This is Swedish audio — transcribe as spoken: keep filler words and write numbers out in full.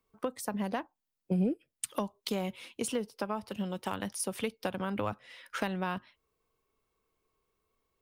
brukssamhälle. Mm. Och eh, i slutet av artonhundratalet så flyttade man då själva